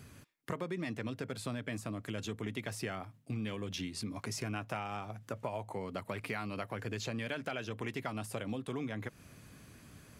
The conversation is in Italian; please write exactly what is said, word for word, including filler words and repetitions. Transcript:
Probabilmente molte persone pensano che la geopolitica sia un neologismo, che sia nata da poco, da qualche anno, da qualche decennio. In realtà la geopolitica ha una storia molto lunga, anche